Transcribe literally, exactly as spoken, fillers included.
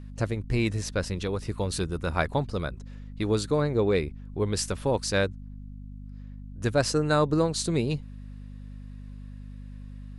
Having paid his passenger what he considered a high compliment, he was going away, where Mister Fogg said, "The vessel now belongs to me."